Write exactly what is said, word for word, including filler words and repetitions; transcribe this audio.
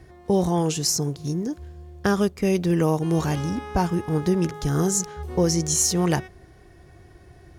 Orange sanguine, un recueil de Laure Morali paru en deux mille quinze aux éditions L A P.